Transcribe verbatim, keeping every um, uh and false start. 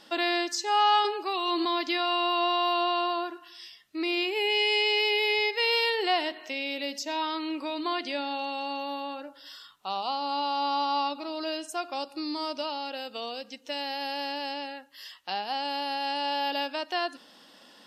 Csango magyar, mi villettél, Csango magyar, ágról szakadt madár vagy te, elveted